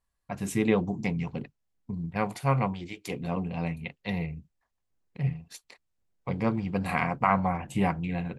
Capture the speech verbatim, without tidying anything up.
อาจจะซื้อเรียลบุ๊กอย่างเดียวก็ได้อืมถ้าถ้าเรามีที่เก็บแล้วหรืออะไรเงี้ยเออเออมันก็มีปัญหาตามมาทีหลังนี้แหละ